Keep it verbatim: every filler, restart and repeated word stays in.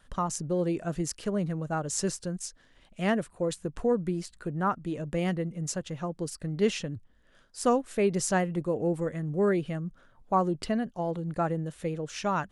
possibility of his killing him without assistance, and of course the poor beast could not be abandoned in such a helpless condition. So Fay decided to go over and worry him while Lieutenant Alden got in the fatal shot.